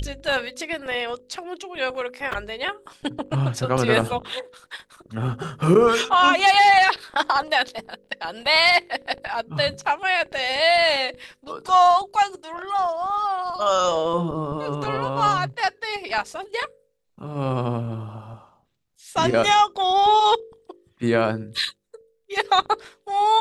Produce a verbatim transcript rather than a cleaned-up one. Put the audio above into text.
진짜 미치겠네. 어, 창문 쪽을 열고 이렇게 하면 안 되냐? 아, 저 잠깐만, 내가. 뒤에서. 아, 아, 야야야! 안 돼, 안 돼, 안 돼, 안 돼, 안 돼, 참아야 돼. 묶어, 꽉 눌러. 꽉 눌러봐. 안 돼, 안 돼. 야, 쌌냐? 아, 미안, 쌌냐고. 미안. 야, 어.